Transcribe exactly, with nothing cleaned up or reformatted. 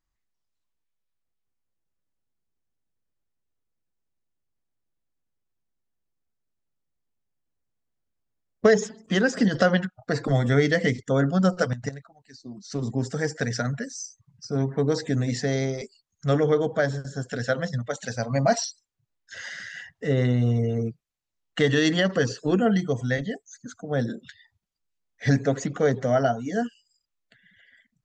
Pues, vieras que yo también, pues como yo diría que todo el mundo también tiene como que su- sus gustos estresantes. Son juegos que uno dice, no lo juego para desestresarme, sino para estresarme más. Eh, que yo diría, pues, uno, League of Legends, que es como el, el tóxico de toda la vida.